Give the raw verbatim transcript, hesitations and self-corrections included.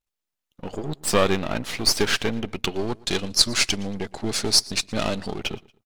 Roth sah den Einfluss der Stände bedroht, deren Zustimmung der Kurfürst nicht mehr einholte